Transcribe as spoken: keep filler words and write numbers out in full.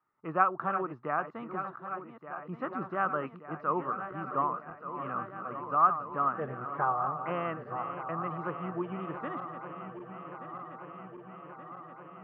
Is that kind of what his dad's saying? Because he said to his dad, like, it's over, he's gone, you know, like Zod's done. And and then he's like, you, well, you need to finish it.